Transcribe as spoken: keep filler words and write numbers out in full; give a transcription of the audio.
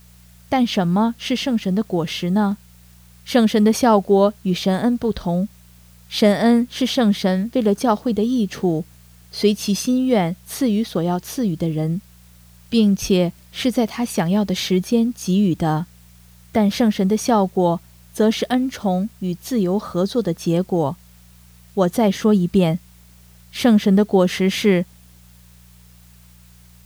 但什么是圣神的果实呢？圣神的效果与神恩不同，神恩是圣神为了教会的益处，随其心愿赐予所要赐予的人，并且是在他想要的时间给予的。但圣神的效果则是恩宠与自由合作的结果。我再说一遍，圣神的果实是